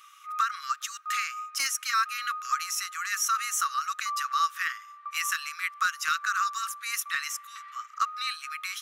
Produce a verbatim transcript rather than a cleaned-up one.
पर मौजूद थे, जिसके आगे इन बॉडी से जुड़े सभी सवालों के जवाब हैं। इस लिमिट पर जाकर हबल स्पेस टेलीस्कोप अपनी लिमिटेशन